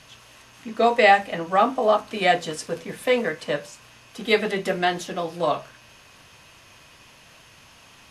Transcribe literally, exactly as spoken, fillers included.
You go back and rumple up the edges with your fingertips to give it a dimensional look.